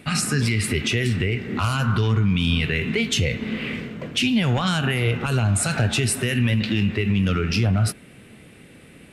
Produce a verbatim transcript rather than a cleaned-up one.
Astăzi este cel de adormire. De ce? Cine oare a lansat acest termen în terminologia noastră?